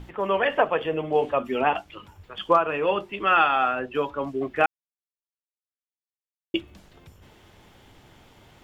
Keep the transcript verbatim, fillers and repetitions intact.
Secondo me sta facendo un buon campionato, la squadra è ottima, gioca un buon calcio.